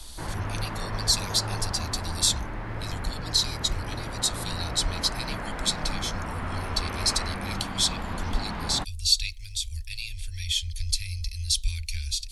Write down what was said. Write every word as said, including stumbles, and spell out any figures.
from any Goldman Sachs entity to the listener. Neither Goldman Sachs nor any of its affiliates makes any representation or warranty as to the accuracy or completeness of the statements or any information contained in this podcast.